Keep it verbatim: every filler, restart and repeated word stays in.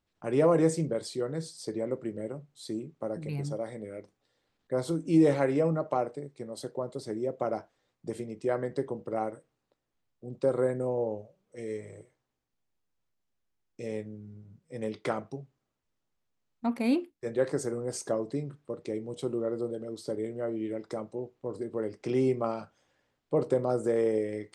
Haría varias inversiones, sería lo primero, sí, para que Bien. empezara a generar gastos y dejaría una parte, que no sé cuánto sería, para definitivamente comprar un terreno eh, en, en el campo. Ok. Tendría que hacer un scouting porque hay muchos lugares donde me gustaría irme a vivir al campo por, por el clima, por temas de